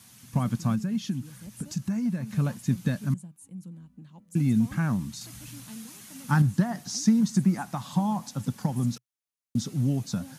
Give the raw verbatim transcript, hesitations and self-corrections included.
privatisation, but today their collective debt is a billion pounds. And debt seems to be at the heart of the problems of water.